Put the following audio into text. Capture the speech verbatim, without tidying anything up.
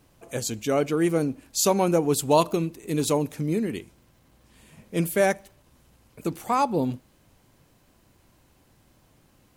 as a judge or even someone that was welcomed in his own community. In fact, the problem